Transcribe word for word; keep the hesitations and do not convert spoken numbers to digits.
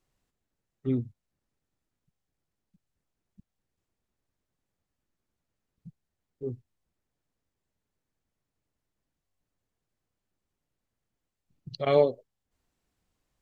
مم. مم. اه.